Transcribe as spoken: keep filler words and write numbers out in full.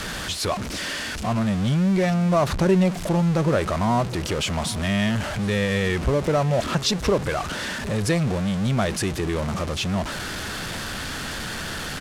実はあのね人間がふたり寝転んだぐらいかなっていう気がしますね。でプロペラもはちプロペラ前後ににまいついてるような形の